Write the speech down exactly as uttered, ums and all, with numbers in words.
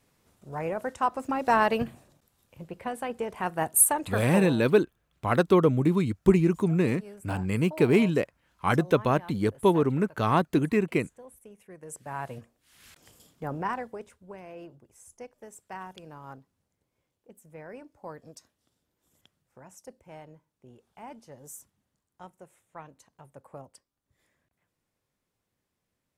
right over top of my batting. And because I did have that center வேற level. படத்தோட முடிவு இப்படி இருக்கும்னு நான் நினைக்கவே இல்ல. அடுத்த பார்ட் எப்ப வரும்னு காத்துக்கிட்டு இருக்கேன். No matter which way we stick this batting on, it's very important for us to pin the edges of the front of the quilt.